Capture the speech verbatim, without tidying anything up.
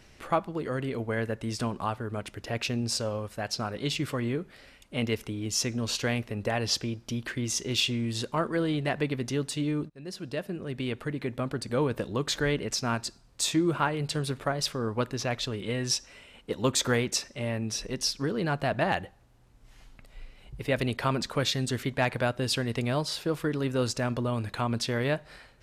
Probably already aware that these don't offer much protection, so if that's not an issue for you, and if the signal strength and data speed decrease issues aren't really that big of a deal to you, then this would definitely be a pretty good bumper to go with. It looks great. It's not too high in terms of price for what this actually is. It looks great, and it's really not that bad. If you have any comments, questions, or feedback about this or anything else, feel free to leave those down below in the comments area.